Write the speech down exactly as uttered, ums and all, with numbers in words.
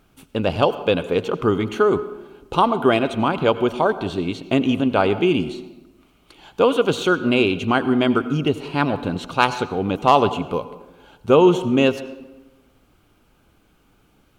And the health benefits are proving true. Pomegranates might help with heart disease and even diabetes. Those of a certain age might remember Edith Hamilton's classical mythology book. Those myths